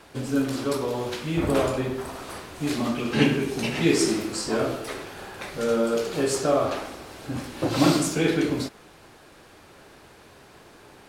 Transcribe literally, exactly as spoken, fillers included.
Zemes gabala īvārdi izmanto priekšlikumu tiesības, ja? Es tā, mans priekšlikums